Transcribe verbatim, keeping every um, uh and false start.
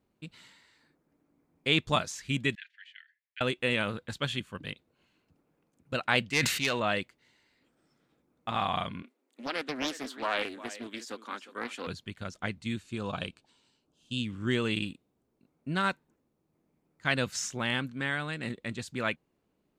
A plus. He did that for sure. At least, you know, especially for me. But I did feel like um, one of the reasons why this movie is so controversial is because I do feel like he really not kind of slammed Marilyn and, and just be like,